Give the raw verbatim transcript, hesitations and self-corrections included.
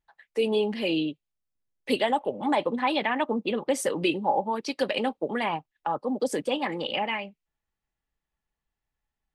Tuy nhiên thì thiệt ra nó cũng mày cũng thấy rồi đó, nó cũng chỉ là một cái sự biện hộ thôi chứ cơ bản nó cũng là ờ, có một cái sự trái ngành nhẹ ở đây.